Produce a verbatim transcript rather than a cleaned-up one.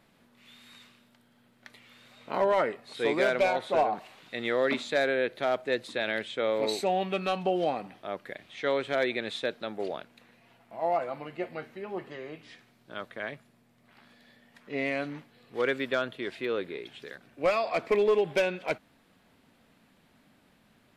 All right, so, so you got them all set off. And you already set it at top dead center, so... For cylinder number one. Okay. Show us how you're going to set number one. All right, I'm going to get my feeler gauge. Okay. And... What have you done to your feeler gauge there? Well, I put a little bend... I